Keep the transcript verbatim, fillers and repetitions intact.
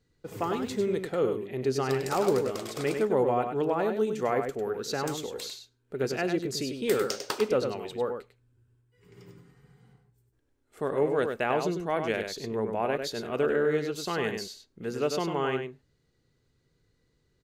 To fine-tune the code and design an algorithm to make the robot reliably drive toward a sound source, because as you can see here, it doesn't always work. For over a thousand projects in robotics and other areas of science, visit us online